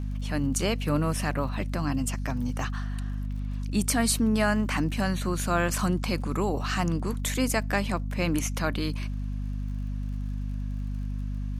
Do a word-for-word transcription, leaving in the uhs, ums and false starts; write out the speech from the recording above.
현재 변호사로 활동하는 작가입니다. 이천십 년 단편소설 선택으로 한국 추리작가협회 미스터리